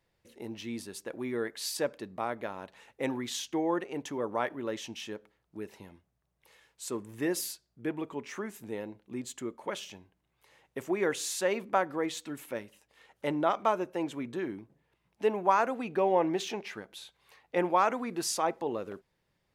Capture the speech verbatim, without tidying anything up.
in Jesus, that we are accepted by God and restored into a right relationship with Him. So this biblical truth then leads to a question. If we are saved by grace through faith and not by the things we do, then why do we go on mission trips? And why do we disciple other people?